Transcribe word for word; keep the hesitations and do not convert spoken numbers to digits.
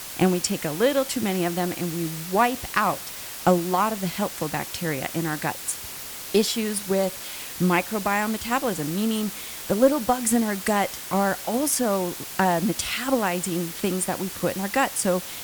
And we take a little too many of them and we wipe out a lot of the helpful bacteria in our guts. Issues with microbiome metabolism, meaning the little bugs in our gut are also uh, metabolizing things that we put in our gut. So